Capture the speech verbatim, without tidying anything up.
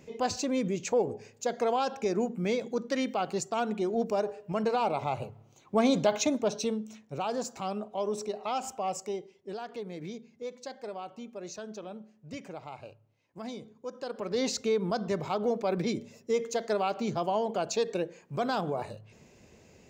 पश्चिमी विक्षोभ चक्रवात के रूप में उत्तरी पाकिस्तान के ऊपर मंडरा रहा है। वहीं दक्षिण पश्चिम राजस्थान और उसके आसपास के इलाके में भी एक चक्रवाती परिसंचलन दिख रहा है। वहीं उत्तर प्रदेश के मध्य भागों पर भी एक चक्रवाती हवाओं का क्षेत्र बना हुआ है।